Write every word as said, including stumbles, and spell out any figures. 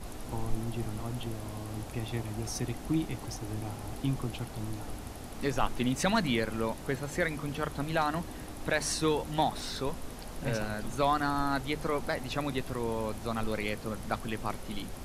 po' in giro, no, oggi ho il piacere di essere qui e questa sera in concerto a Milano. Esatto, iniziamo a dirlo, questa sera in concerto a Milano presso Mosso, esatto. eh, zona dietro, beh diciamo dietro zona Loreto, da quelle parti lì.